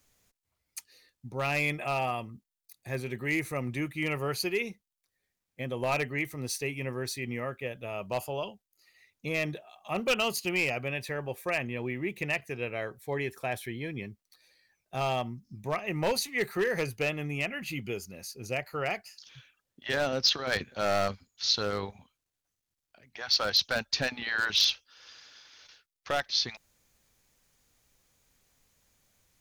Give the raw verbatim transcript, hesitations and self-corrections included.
Brian um, has a degree from Duke University and a law degree from the State University of New York at uh, Buffalo. And unbeknownst to me, I've been a terrible friend. You know, we reconnected at our fortieth class reunion. Um, Brian, most of your career has been in the energy business. Is that correct? Yeah, that's right. Uh, so I guess I spent ten years practicing